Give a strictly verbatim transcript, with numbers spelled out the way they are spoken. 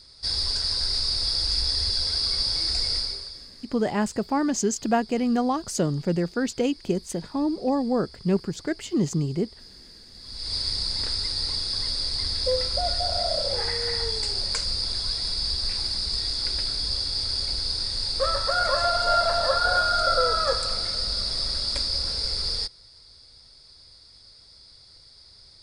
People to ask a pharmacist about getting naloxone for their first aid kits at home or work. No prescription is needed.